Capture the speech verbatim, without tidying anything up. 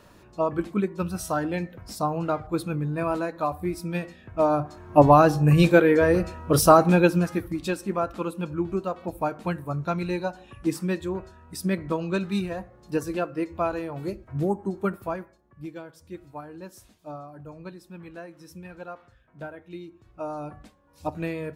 बिल्कुल एकदम से साइलेंट साउंड आपको इसमें मिलने वाला है, काफ़ी इसमें आवाज़ नहीं करेगा ये। और साथ में अगर मैं इसके फीचर्स की बात करूँ, इसमें ब्लूटूथ आपको फाइव पॉइंट वन का मिलेगा। इसमें जो इसमें एक डोंगल भी है, जैसे कि आप देख पा रहे होंगे, वो टू पॉइंट फाइव गीगाहर्ट्ज़ की एक वायरलेस डोंगल इसमें मिला है, जिसमें अगर आप डायरेक्टली अपने